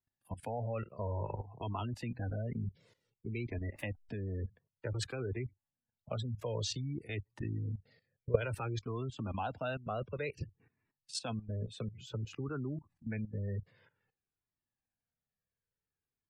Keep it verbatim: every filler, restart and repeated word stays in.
og forhold og, og mange ting, der har været i, i medierne, at øh, derfor skrev jeg det. Også for at sige, at øh, nu er der faktisk noget, som er meget, meget, meget privat, som, øh, som, som slutter nu, men øh,